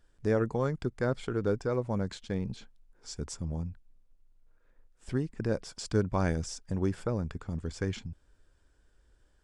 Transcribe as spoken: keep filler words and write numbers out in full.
"They are going to capture the telephone exchange," said someone. Three cadets stood by us, and we fell into conversation.